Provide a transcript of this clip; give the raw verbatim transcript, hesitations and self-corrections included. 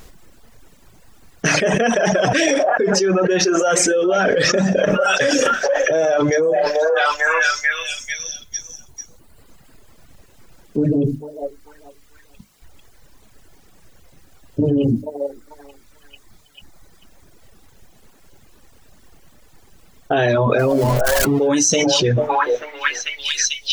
O tio não deixa usar celular. É, o meu. É, o meu. Uhum. Uhum. Ah, é um, é um, é um bom incentivo.